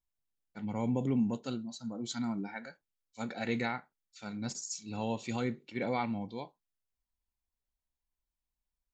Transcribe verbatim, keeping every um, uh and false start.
كان مروان بابلو مبطل مثلا بقاله سنة ولا حاجة، فجأة رجع، فالناس اللي هو في هايب كبير قوي على الموضوع.